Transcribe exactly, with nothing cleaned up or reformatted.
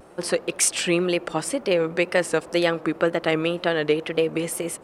Also extremely positive because of the young people that I meet on a day-to-day basis.